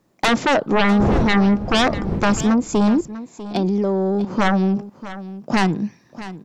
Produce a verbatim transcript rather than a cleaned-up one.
Alfred Wong Hong Kwok, Desmond Sim, and Loh Hoong Kwan.